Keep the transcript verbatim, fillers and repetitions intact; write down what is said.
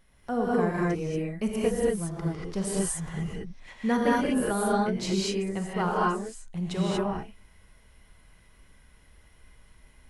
Oh, Garden dear, it's been splendid, just as splendid. Nothing but sun and cheese and flowers and joy.